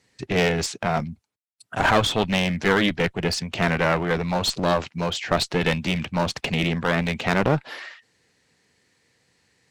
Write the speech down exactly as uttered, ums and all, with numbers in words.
is um, a household name, very ubiquitous in Canada. We are the most loved, most trusted, and deemed most Canadian brand in Canada.